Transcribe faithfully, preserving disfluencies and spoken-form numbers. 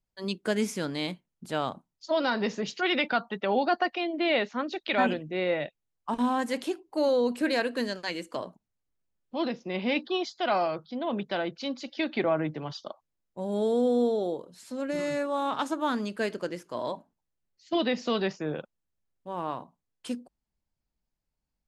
日課ですよね。じゃあ。そうなんです。一人で飼ってて大型犬でさんじゅっキロあるんはい。で、ああ、じゃあ結構距離歩くんじゃないですか。そうですね。平均したら、昨日見たらいちにちきゅうキロ歩いてました。おー、そうん。れは朝晩にかいとかですか？そうです、そうです。わあ、結構。